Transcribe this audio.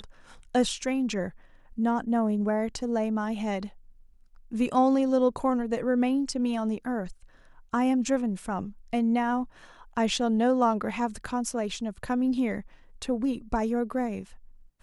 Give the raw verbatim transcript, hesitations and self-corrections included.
a stranger, not knowing where to lay my head. The only little corner that remained to me on the earth, I am driven from, and now I shall no longer have the consolation of coming here to weep by your grave.